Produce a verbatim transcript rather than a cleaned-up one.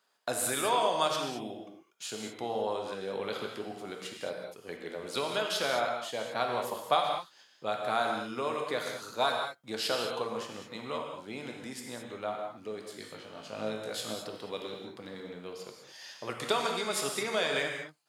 אז זה לא משהו שמפה זה הולך לפירוק ולפשיטת רגל, אבל זה אומר שה, שהקהל הוא הפכפך, והקהל לא לוקח רק ישר את כל מה שנותנים לו, והנה דיסני הגדולה לא הצליחה שנה, שנה הייתה שנה יותר טובה באולפני אוניברסיטה. אבל פתאום מגיעים הסרטים האלה,